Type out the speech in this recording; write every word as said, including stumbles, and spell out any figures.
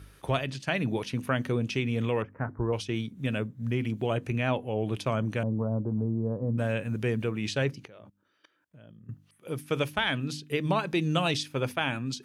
quite entertaining watching Franco Uncini and Loris Capirossi, you know, nearly wiping out all the time going around in the uh, in the in the B M W safety car. Um, for the fans, it might have been nice for the fans